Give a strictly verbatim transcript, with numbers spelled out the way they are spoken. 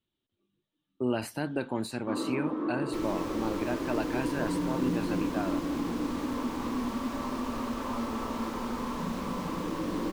L'estat de conservació és bo, malgrat que la casa es trobi deshabitada.